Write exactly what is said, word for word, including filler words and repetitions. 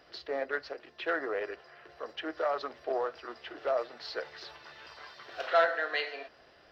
Standards had deteriorated from two thousand four through two thousand six. A gardener making